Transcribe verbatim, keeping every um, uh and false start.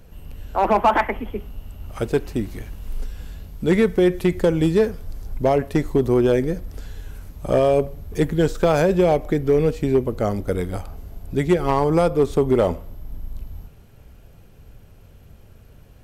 अच्छा ठीक है, देखिए पेट ठीक कर लीजिए, बाल ठीक खुद हो जाएंगे। आ, एक नुस्खा है जो आपके दोनों चीज़ों पर काम करेगा। देखिए आंवला दो सौ ग्राम,